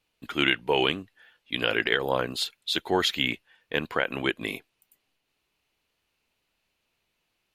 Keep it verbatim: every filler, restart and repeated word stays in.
included Boeing, United Airlines, Sikorsky, and Pratt and Whitney.